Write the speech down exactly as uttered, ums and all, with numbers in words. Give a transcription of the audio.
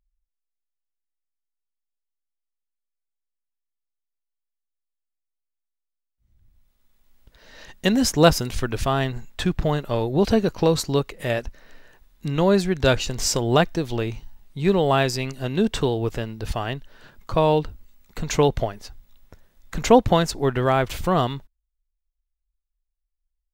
In this lesson for Define two point oh, we'll take a close look at noise reduction selectively utilizing a new tool within Define called control points. Control points were derived from